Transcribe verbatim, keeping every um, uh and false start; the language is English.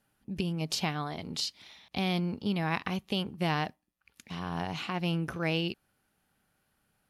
being a challenge. And, you know, I, I think that uh, having great